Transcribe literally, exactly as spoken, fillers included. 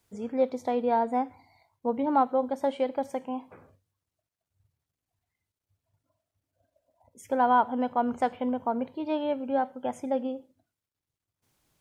मज़ीद latest ideas हैं वो भी हम आप लोगों के साथ शेयर कर सकें। इसके अलावा आप हमें कमेंट सेक्शन में कमेंट कीजिएगा ये वीडियो आपको कैसी लगी।